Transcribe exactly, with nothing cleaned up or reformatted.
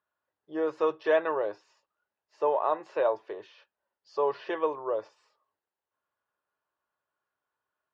You're so generous, so unselfish, so chivalrous.